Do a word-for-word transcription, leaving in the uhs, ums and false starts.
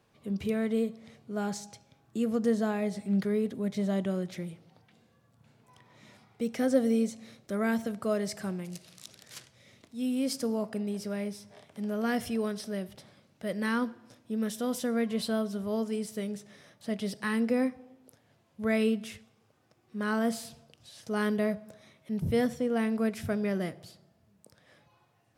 impurity, lust, evil desires, and greed, which is idolatry. Because of these, the wrath of God is coming. You used to walk in these ways, in the life you once lived, but now you must also rid yourselves of all these things, such as anger, rage, malice, slander, and filthy language from your lips.